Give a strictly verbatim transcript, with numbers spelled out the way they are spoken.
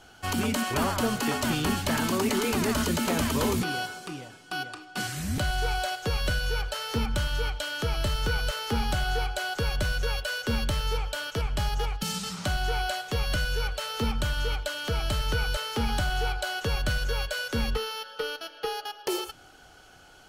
Please welcome to Team Family Remix in Cambodia.